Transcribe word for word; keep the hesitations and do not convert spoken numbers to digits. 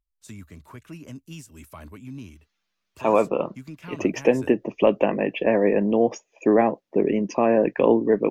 so you can quickly and easily find what you need. However, it extended the flood damage area north throughout the entire Gull River